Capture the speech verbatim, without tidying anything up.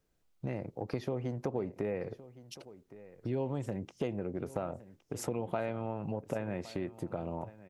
ね、お化粧品とこいて、美容部員さんに聞きゃいいんだろうけどさ、そのお金ももったいないし、っていうかあの、